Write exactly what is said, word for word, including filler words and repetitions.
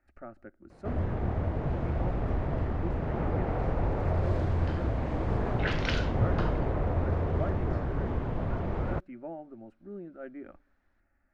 This prospect was so evolved the most brilliant idea.